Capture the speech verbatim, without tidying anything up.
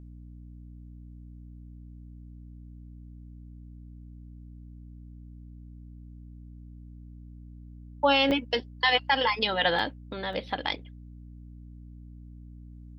Bueno, y pues una vez al año, ¿verdad? Una vez al año.